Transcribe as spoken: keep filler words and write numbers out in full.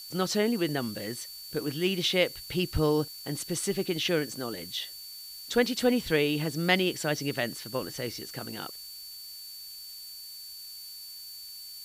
not only with numbers, but with leadership, people, and specific insurance knowledge. twenty twenty-three has many exciting events for Bolton Associates coming up.